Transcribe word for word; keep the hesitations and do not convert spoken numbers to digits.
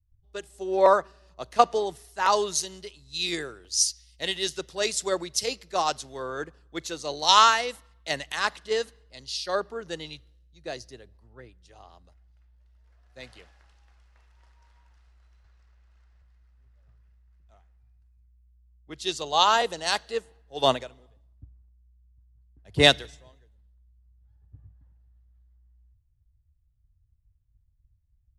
but for a couple of thousand years. And it is the place where we take God's word, which is alive and active and sharper than any... You guys did a great job. Thank you. All right. Which is alive and active. Hold on, I got to move it. I can't, they're stronger.